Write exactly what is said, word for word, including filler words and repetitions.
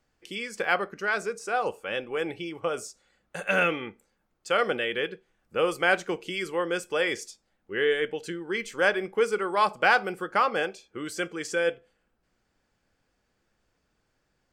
keys to Abracadraz itself, and when he was terminated, those magical keys were misplaced. We were able to reach Red Inquisitor Roth Badman for comment, who simply said,